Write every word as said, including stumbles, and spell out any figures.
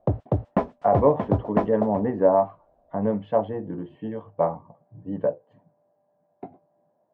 À bord se trouve également Lézard, un homme chargé de le suivre par Vivat.